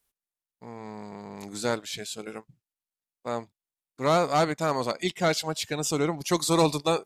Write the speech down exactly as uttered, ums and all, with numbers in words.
Hmm, güzel bir şey soruyorum. Tamam. Bra abi tamam o zaman. İlk karşıma çıkanı soruyorum. Bu çok zor olduğundan